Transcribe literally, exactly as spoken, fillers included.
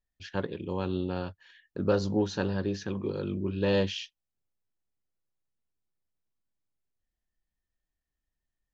الشرقي اللي هو ال- البسبوسة، الهريسة، الج- الجلاش.